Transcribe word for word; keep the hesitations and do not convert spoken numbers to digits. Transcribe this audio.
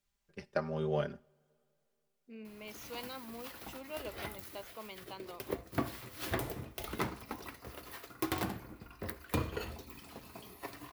que está muy bueno. Me suena muy chulo lo que me estás comentando.